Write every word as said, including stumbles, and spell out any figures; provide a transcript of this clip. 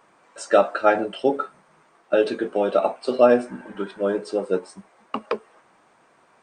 Es gab keinen Druck, alte Gebäude abzureißen und durch neue zu ersetzen.